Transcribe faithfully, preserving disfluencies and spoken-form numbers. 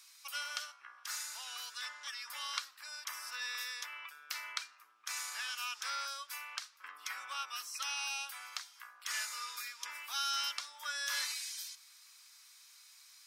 more than anyone could say. And I know with you by my side, together we will find a way.